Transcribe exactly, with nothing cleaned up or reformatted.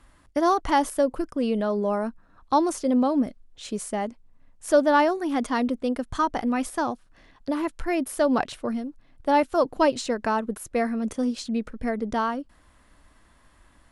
It all passed so quickly, you know, Laura, almost in a moment, she said, so that I only had time to think of Papa and myself, and I have prayed so much for him that I felt quite sure God would spare him until he should be prepared to die.